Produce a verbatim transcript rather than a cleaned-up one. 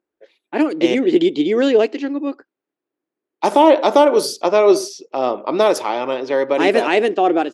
I don't. Did and, you? Did you? Did you really like The Jungle Book? I thought. I thought it was. I thought it was. Um, I'm not as high on it as everybody. I haven't. I haven't thought about it